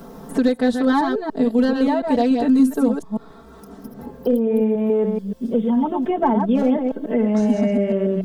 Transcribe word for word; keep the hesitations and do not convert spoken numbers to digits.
Zure kasuan, eguraldiak eragiten dizu? Eh, esango nuke baiet, eh,